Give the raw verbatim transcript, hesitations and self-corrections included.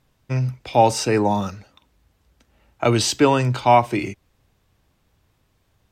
Paul Celan. I was spilling coffee.